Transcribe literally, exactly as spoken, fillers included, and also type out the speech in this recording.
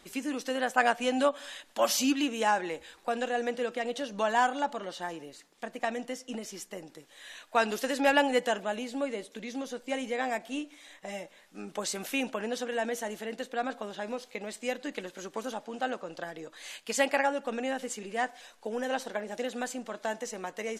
difícil, ustedes la están haciendo posible y viable, cuando realmente lo que han hecho es volarla por los aires. Prácticamente es inexistente. Cuando ustedes me hablan de termalismo y de turismo social y llegan aquí, eh, pues en fin, poniendo sobre la mesa diferentes programas cuando sabemos que no es cierto y que los presupuestos apuntan lo contrario. Que se ha encargado el convenio de accesibilidad con una de las organizaciones más importantes en materia de